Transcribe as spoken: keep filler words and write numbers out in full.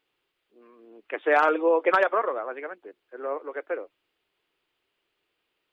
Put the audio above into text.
que sea algo que no haya prórroga, básicamente, es lo, lo que espero.